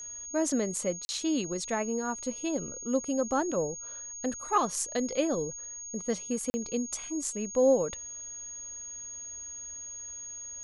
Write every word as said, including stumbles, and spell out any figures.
Rosamond said she was dragging after him, looking a bundle, and cross and ill, and that he seemed intensely bored.